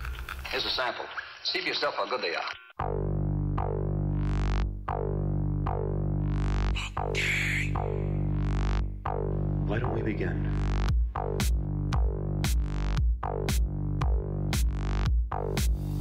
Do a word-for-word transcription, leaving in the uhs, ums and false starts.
Here's a sample. See for yourself how good they are. Okay. Why don't we begin?